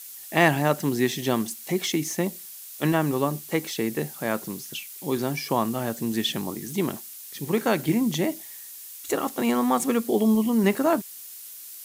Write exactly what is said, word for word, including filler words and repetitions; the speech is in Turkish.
Eğer hayatımız yaşayacağımız tek şey ise önemli olan tek şey de hayatımızdır. O yüzden şu anda hayatımızı yaşamalıyız, değil mi? Şimdi buraya kadar gelince bir taraftan inanılmaz böyle bir olumluluğun ne kadar